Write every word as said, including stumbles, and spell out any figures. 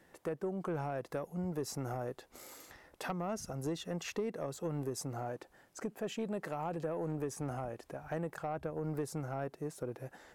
der Dunkelheit, der Unwissenheit. Tamas an sich entsteht aus Unwissenheit. Es gibt verschiedene Grade der Unwissenheit. Der eine Grad der Unwissenheit ist, oder der